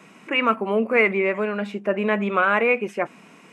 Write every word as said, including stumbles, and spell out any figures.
Prima comunque vivevo in una cittadina di mare che si